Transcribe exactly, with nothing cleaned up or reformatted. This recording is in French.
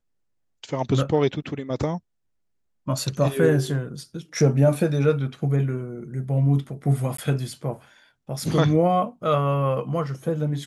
de faire un peu de Bah, sport et tout tous les matins. non, c'est Et parfait. euh, C'est- Tu as bien fait déjà de trouver le, le bon mood pour pouvoir faire du sport. Parce que ouais, moi, euh, moi, je fais de la musculation